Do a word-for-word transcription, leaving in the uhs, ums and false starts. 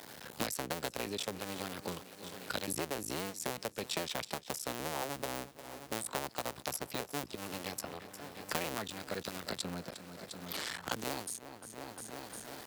Mai sunt încă treizeci și opt de milioane acolo, care zi de zi se uită pe cer și așteaptă să nu audă un zgomot care ar putea să fie ultimul din viața lor. Care e imaginea care te-a marcat cel mai tare? Adrian,